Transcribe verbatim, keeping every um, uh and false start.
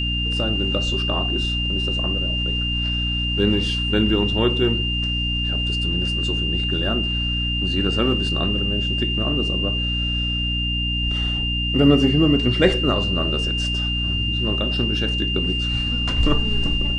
sein, wenn das so stark ist, dann ist das andere auch weg. Wenn, ich, wenn wir uns heute, ich habe das zumindest so für mich gelernt, muss jeder selber ein bisschen, andere Menschen ticken anders, aber wenn man sich immer mit dem Schlechten auseinandersetzt, ist man ganz schön beschäftigt damit.